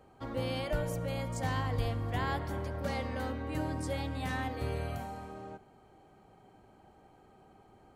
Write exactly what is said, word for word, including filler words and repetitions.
Vero speciale, fra tutti quello più geniale.